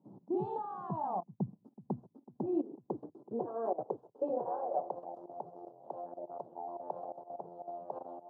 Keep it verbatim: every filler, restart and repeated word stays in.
Denial. Denial. Denial.